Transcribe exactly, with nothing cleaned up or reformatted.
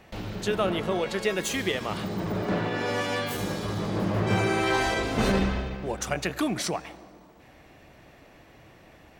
知道你和我之间的区别吗？我穿这更帅。